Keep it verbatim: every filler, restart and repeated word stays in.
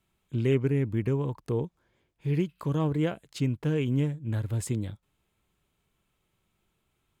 Lab ᱨᱮ ᱵᱤᱰᱟᱹᱣ ᱚᱠᱛᱚ ᱦᱤᱲᱤᱡ ᱠᱚᱨᱟᱣ ᱨᱮᱭᱟᱜ ᱪᱤᱱᱛᱟᱹ ᱤᱧᱮ ᱱᱟᱨᱵᱷᱟᱥᱤᱧᱟ ᱾